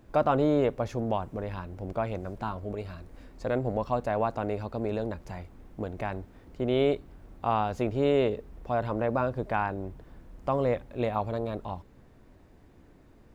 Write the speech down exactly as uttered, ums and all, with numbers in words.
ก็ตอนที่ประชุมบอร์ดบริหารผมก็เห็นน้ำตาของผู้บริหารฉะนั้นผมก็เข้าใจว่าตอนนี้เขาก็มีเรื่องหนักใจเหมือนกันทีนี้สิ่งที่พอจะทำได้บ้างก็คือการต้องเลย์เอาพนักงานออก